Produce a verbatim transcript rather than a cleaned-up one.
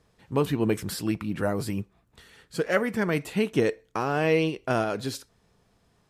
Most people make them sleepy, drowsy. So every time I take it, I uh, just